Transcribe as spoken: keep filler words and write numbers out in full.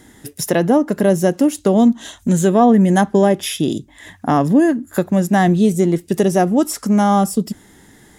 Пострадал как раз за то, что он называл имена палачей. Вы, как мы знаем, ездили в Петрозаводск на суд